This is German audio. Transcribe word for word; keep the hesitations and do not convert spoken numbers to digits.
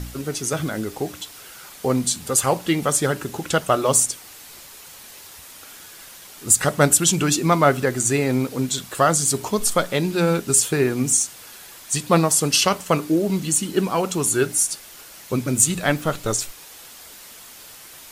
irgendwelche Sachen angeguckt. Und das Hauptding, was sie halt geguckt hat, war Lost. Das hat man zwischendurch immer mal wieder gesehen. Und quasi so kurz vor Ende des Films sieht man noch so einen Shot von oben, wie sie im Auto sitzt. Und man sieht einfach das